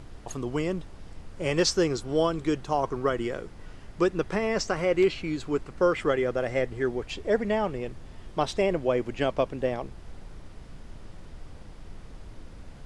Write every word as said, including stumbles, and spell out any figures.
from the wind, and this thing is one good talking radio. But in the past I had issues with the first radio that I had in here, which every now and then my standing wave would jump up and down.